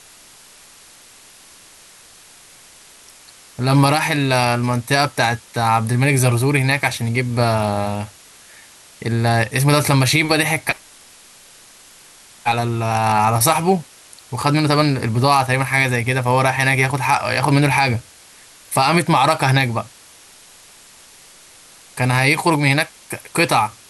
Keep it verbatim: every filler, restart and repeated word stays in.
لما راح ال- المنطقة بتاعت عبد الملك زرزوري هناك عشان يجيب آه، ال- اسمه ده، لما شيبة ضحك على ال- على صاحبه وخد منه طبعا البضاعة تقريبا، حاجة زي كده، فهو راح هناك ياخد حق ياخد منه الحاجة. فقامت معركة هناك بقى، كان هيخرج من هناك قطع.